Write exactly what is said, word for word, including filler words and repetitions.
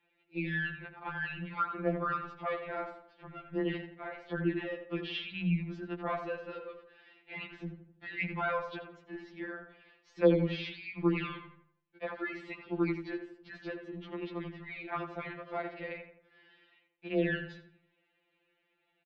And I got to memorize podcasts from the minute I started it, but she was in the process of hitting some big milestones this year, so she ran every single race distance in twenty twenty-three outside of a five K. And